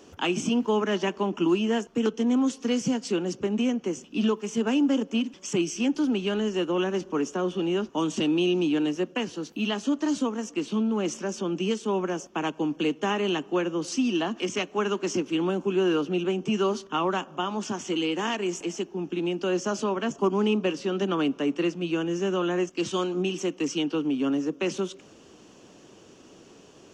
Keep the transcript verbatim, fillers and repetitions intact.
Hay cinco obras ya concluidas, pero tenemos trece acciones pendientes. Y lo que se va a invertir, seiscientos millones de dólares por Estados Unidos, once mil millones de pesos. Y las otras obras que son nuestras son diez obras para completar el acuerdo SILA, ese acuerdo que se firmó en julio de dos mil veintidós. Ahora vamos a acelerar ese cumplimiento de esas obras con una inversión de noventa y tres millones de dólares, que son mil setecientos millones de pesos.